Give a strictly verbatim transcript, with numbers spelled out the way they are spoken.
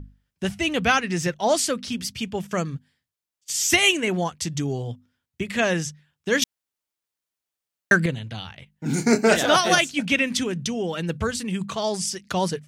the thing about it is it also keeps people from saying they want to duel because there's they're gonna die. It's yeah, not it's, like you get into a duel and the person who calls calls it